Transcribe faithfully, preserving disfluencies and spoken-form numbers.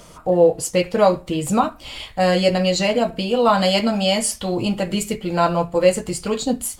o spektru autizma, jer nam je želja bila na jednom mjestu interdisciplinarno povezati stručnjac,